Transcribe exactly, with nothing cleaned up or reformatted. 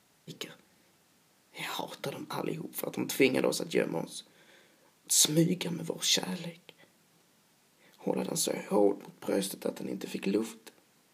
Jag hatar dem allihop för att de tvingade oss att gömma oss. Att smyga med vår kärlek. Hålla den så hård mot bröstet att den inte fick luft.